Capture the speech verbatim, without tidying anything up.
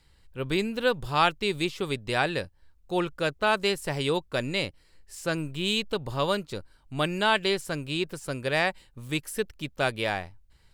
रबिन्द्र भारती विश्व विद्यालय, कोलकाता दे सैह्‌योग कन्नै संगीत भवन च मन्ना डे संगीत संगैह् विकसत कीता गेआ ऐ।